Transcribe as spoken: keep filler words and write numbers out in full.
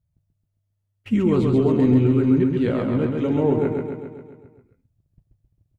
Pugh was born in Namibia, Mecklemorgan.